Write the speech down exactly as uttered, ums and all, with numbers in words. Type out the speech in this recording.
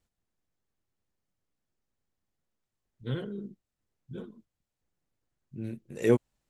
Hum, hum. Eu